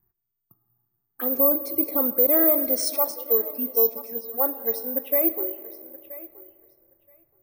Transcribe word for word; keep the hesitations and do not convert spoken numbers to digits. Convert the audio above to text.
I'm going to become bitter and distrustful of people because one person betrayed me.